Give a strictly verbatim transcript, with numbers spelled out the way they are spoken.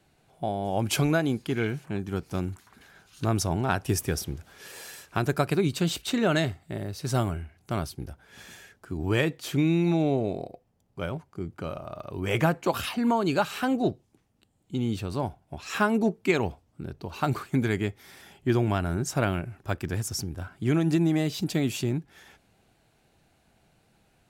어, 엄청난 인기를 누렸던 남성 아티스트였습니다. 안타깝게도 이천십칠 년에 에, 세상을 떠났습니다. 그 외증모가요? 그니까 외가 쪽 할머니가 한국인이셔서 한국계로 네, 또 한국인들에게 유독 많은 사랑을 받기도 했었습니다. 윤은진 님의 신청해 주신